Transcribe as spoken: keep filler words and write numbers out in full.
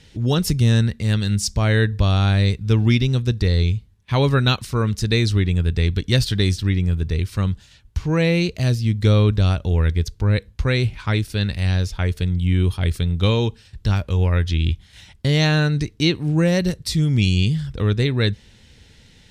once again am inspired by the reading of the day. However, not from today's reading of the day, but yesterday's reading of the day from pray as you go dot org. It's pray, pray hyphen as hyphen you hyphen go dot org. And it read to me, or they read,